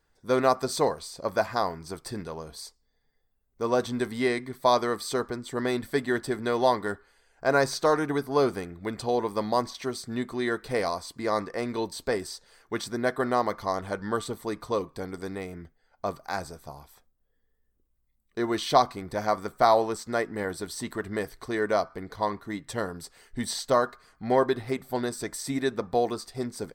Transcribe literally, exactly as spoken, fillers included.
though not the source of the hounds of Tyndalos. The legend of Ygg, father of serpents, remained figurative no longer, and I started with loathing when told of the monstrous nuclear chaos beyond angled space which the Necronomicon had mercifully cloaked under the name of Azathoth. It was shocking to have the foulest nightmares of secret myth cleared up in concrete terms, whose stark, morbid hatefulness exceeded the boldest hints of